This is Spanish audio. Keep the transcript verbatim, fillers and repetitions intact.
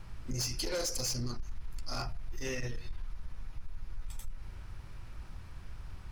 ni siquiera esta semana. Ah, eh,